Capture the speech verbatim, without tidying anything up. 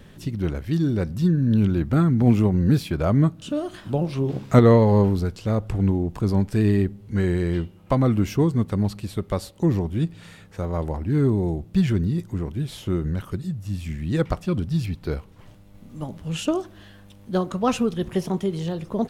de la ville, à Digne-les-Bains. Bonjour messieurs, dames. Bonjour. Bonjour. Alors, vous êtes là pour nous présenter mais, pas mal de choses, notamment ce qui se passe aujourd'hui. Ça va avoir lieu au Pigeonnier, aujourd'hui, ce mercredi dix-huit juillet, à partir de dix-huit heures. Bon, bonjour. Donc, moi, je voudrais présenter déjà le compte